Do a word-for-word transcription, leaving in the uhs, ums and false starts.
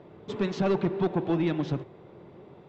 Hemos pensado que poco podíamos hacer.